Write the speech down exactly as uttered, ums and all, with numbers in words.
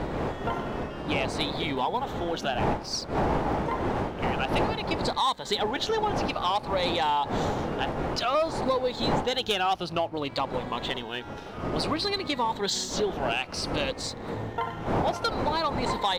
Yeah, see you, I want to forge that axe. And I think I'm going to give it to Arthur. See, I originally wanted to give Arthur a, uh, a does lower his... Then again, Arthur's not really doubling much anyway. I was originally going to give Arthur a silver axe, but... What's the might on this if I